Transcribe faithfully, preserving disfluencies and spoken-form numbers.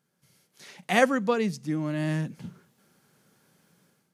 Everybody's doing it.